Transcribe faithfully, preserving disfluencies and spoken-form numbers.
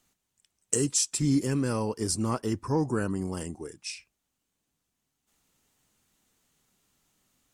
H T M L is not a programming language.